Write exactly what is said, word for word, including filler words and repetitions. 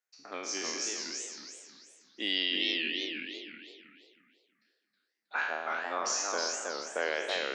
Ajá, Sí, sí, sí, sí. Y... Ah, no, está, está, está gacho.